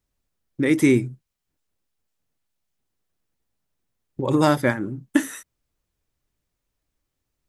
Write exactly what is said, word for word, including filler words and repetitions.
لقيت ايه؟ والله فعلا.